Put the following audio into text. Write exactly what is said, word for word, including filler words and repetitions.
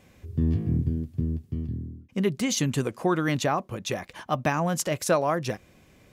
In addition to the quarter-inch output jack, a balanced X L R jack